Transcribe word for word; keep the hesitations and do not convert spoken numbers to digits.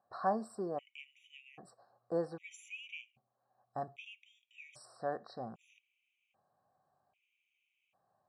Piscean is receding and people are searching.